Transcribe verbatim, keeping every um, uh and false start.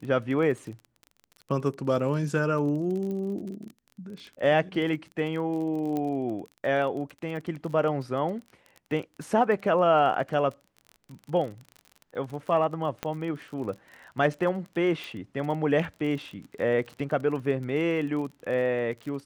Já viu esse? Espanta-tubarões era o... Deixa é aquele que tem o... É o que tem aquele tubarãozão. Tem... Sabe aquela... aquela... Bom, eu vou falar de uma forma meio chula. Mas tem um peixe, tem uma mulher peixe, é, que tem cabelo vermelho, é, que os